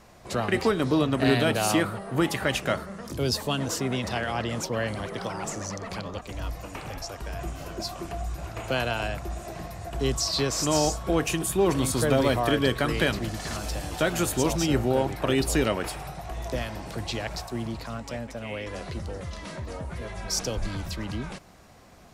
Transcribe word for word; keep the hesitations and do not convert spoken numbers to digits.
Прикольно было наблюдать and, um, всех в этих очках. It was fun to see the entire audience wearing like the glasses and kind of looking up and things like that. It was fun. But uh, it's just Но очень сложно создавать три дэ контент. Так же сложно его проецировать. Then project three D content in a way that people will still be three D.